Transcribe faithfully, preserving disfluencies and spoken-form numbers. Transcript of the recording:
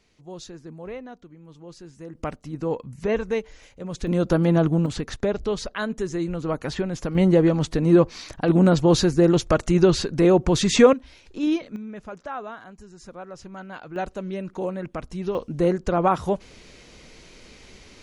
Voces de Morena, tuvimos voces del Partido Verde, hemos tenido también algunos expertos. Antes de irnos de vacaciones también ya habíamos tenido algunas voces de los partidos de oposición y me faltaba, antes de cerrar la semana, hablar también con el Partido del Trabajo.